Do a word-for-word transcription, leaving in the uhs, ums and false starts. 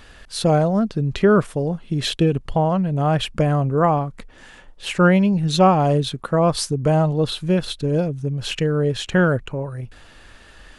Silent and tearful, he stood upon an ice-bound rock, straining his eyes across the boundless vista of the mysterious territory.